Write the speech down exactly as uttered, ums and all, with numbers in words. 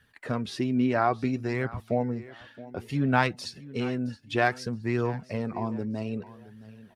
come see me. I'll be there performing a few nights in Jacksonville and on the main